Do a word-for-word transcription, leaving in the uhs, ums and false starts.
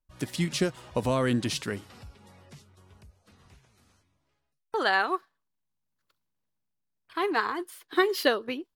the future of our industry. Hello. Hi, Mads. Hi, Shelby.